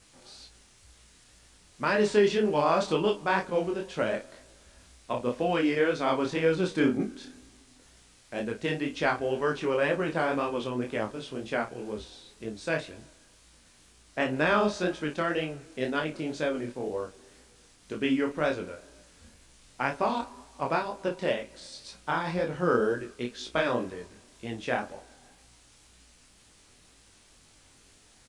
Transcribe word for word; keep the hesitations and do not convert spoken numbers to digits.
My decision was to look back over the trek of the four years I was here as a student and attended chapel virtually every time I was on the campus when chapel was in session. And now, since returning in nineteen seventy-four to be your president, I thought about the texts I had heard expounded in chapel.